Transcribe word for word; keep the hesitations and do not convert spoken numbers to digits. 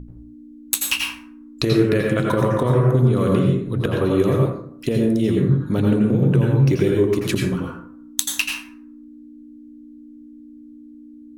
Teribet na korokoro punyoni udahoyo pian nyim manumu dong kirego kichuma.